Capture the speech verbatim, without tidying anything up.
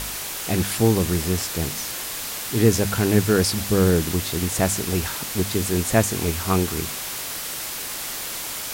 and full of resistance. It is a carnivorous bird which incessantly, which is incessantly hungry.